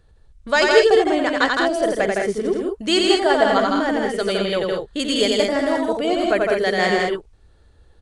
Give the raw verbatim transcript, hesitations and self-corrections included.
వైద్యపరమైన అత్యవసర పరిస్థితులు, దీర్ఘకాల మహమ్మారుల సమయంలో ఇది ఎంతగానో ఉపయోగపడుతుందన్నారు.